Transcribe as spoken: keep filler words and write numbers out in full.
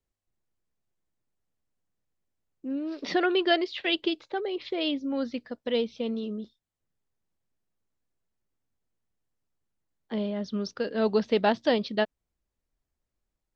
Hum, se eu não me engano, Stray Kids também fez música pra esse anime. É, as músicas, eu gostei bastante da.